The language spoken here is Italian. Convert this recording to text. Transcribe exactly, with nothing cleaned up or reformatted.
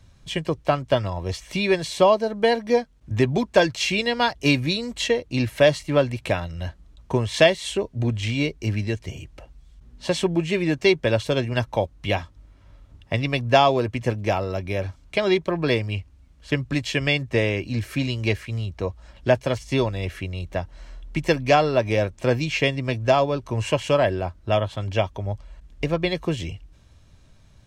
millenovecentoottantanove Steven Soderbergh debutta al cinema e vince il Festival di Cannes con Sesso, bugie e videotape. Sesso, bugie e videotape è la storia di una coppia, Andie MacDowell e Peter Gallagher, che hanno dei problemi. Semplicemente il feeling è finito, l'attrazione è finita. Peter Gallagher tradisce Andie MacDowell con sua sorella, Laura San Giacomo, e va bene così.